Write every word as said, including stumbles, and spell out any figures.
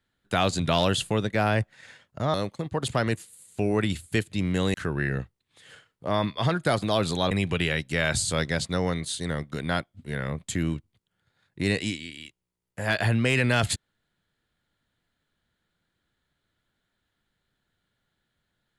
thousand dollars for the guy. Uh, Clint Portis probably made forty, fifty million career. Um, one hundred thousand dollars is a lot of anybody, I guess. So I guess no one's, you know, good, not, you know, too, you know, he, he had made enough to